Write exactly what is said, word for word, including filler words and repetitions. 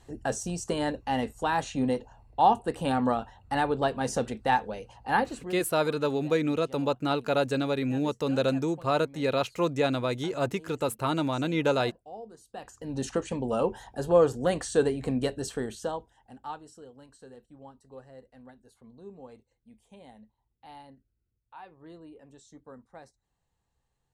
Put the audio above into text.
a C-stand and a flash unit off the camera, and I would light my subject that way. And I just really... ಸಾವಿರದ ಒಂಬೈನೂರ ತೊಂಬತ್ನಾಲ್ಕರ ಜನವರಿ ಮೂವತ್ತೊಂದರಂದು ಭಾರತೀಯ ರಾಷ್ಟ್ರೋದ್ಯಾನವಾಗಿ ಅಧಿಕೃತ ಸ್ಥಾನಮಾನ ನೀಡಲಾಯಿತು. All the specs in the description below, as well as links so that you can get this for yourself, and obviously a link so that if you want to go ahead and rent this from Lumoid, you can. And I really am just super impressed.